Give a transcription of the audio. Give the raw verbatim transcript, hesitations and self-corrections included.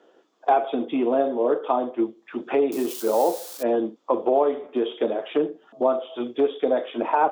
absentee landlord time to, to pay his bill and avoid disconnection. Once the disconnection happens,